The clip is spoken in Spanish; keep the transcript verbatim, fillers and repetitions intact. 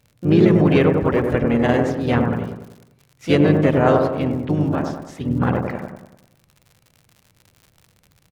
Miles murieron por enfermedades y hambre, siendo enterrados en tumbas sin marca.